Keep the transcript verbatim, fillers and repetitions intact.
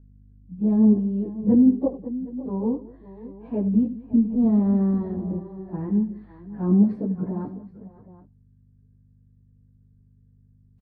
yang dibentuk tuh habitnya, bukan kamu seberapa